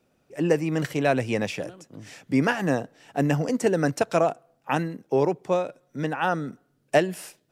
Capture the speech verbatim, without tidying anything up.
الذي من خلاله هي نشأت. بمعنى أنه أنت لما تقرأ عن أوروبا من عام ألف